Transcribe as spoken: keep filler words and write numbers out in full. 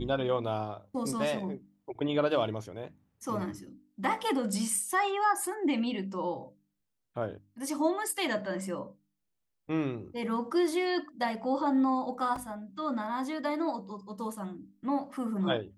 になるような、そうそうそう。ね、お国柄ではありますよね。うん。そうなんですよ。だけど実際は住んでみると、はい。私ホームステイだったんですよ。うん。で、ろくじゅう代後半のお母さんとななじゅう代のお、お、お父さんの夫婦のはい。